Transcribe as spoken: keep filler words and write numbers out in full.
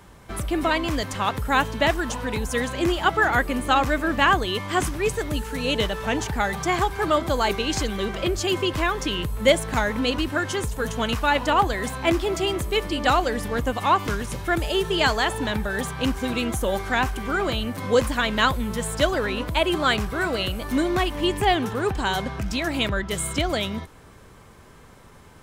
Combining the top craft beverage producers in the Upper Arkansas River Valley, has recently created a punch card to help promote the libation loop in Chaffee County. This card may be purchased for twenty-five dollars and contains fifty dollars worth of offers from A V L S members, including Soul Craft Brewing, Woods High Mountain Distillery, Eddie Line Brewing, Moonlight Pizza and Brew Pub, Deerhammer Distilling,